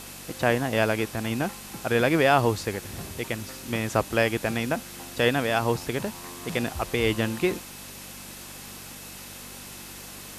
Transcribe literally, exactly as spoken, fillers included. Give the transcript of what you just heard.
China එයාලගේ තැන ඉඳන් අර එයාලගේ වෙයා හවුස් එකට. ඒ කියන්නේ මේ සප්ලයර්ගේ තැන ඉඳන් චයිනා වෙයා හවුස් එකට. ඒ කියන්නේ අපේ ඒජන්ට්ගේ